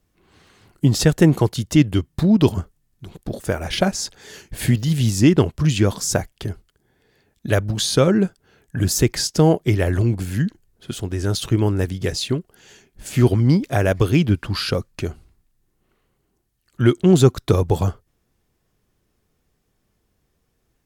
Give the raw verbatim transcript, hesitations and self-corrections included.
Une certaine quantité de poudre, donc pour faire la chasse, fut divisée dans plusieurs sacs. La boussole, le sextant et la longue-vue, ce sont des instruments de navigation, furent mis à l'abri de tout choc. Le onze octobre.